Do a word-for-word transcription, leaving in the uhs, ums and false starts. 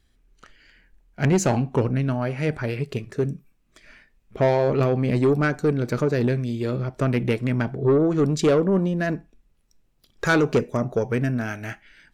อันที่สองโกรธน้อยๆให้อภัยให้เก่งขึ้นพอเรามีอายุมากขึ้นเราจะเข้าใจเรื่องนี้เยอะครับตอนเด็กๆเนี่ยแบบโอ้ฉุนเฉียวนู่นนี่นั่นถ้าเราเก็บความโกรธไว้นานๆนะ